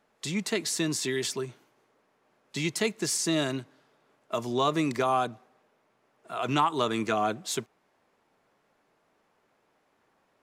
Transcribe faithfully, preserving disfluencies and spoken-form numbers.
Do you take sin seriously? Do you take the sin of loving God, of not loving God?